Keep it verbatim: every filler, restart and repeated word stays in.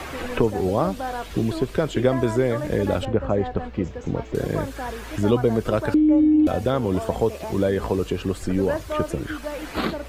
טוב או רע. הוא מוסיף כאן שגם בזה להשגחה יש תפקיד. זאת אומרת, זה לא באמת רק האדם, או לפחות אולי יכול להיות שיש לו סיוע כשצריך.